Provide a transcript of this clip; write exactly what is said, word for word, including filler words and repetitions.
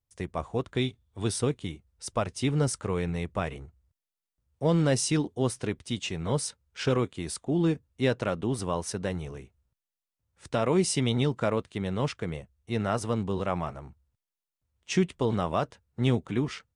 С походкой, высокий, спортивно скроенный парень. Он носил острый птичий нос, широкие скулы и от роду звался Данилой. Второй семенил короткими ножками и назван был Романом. Чуть полноват, неуклюж,